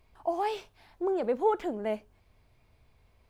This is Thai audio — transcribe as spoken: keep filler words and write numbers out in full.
โอ๊ยมึงอย่าไปพูดถึงเลย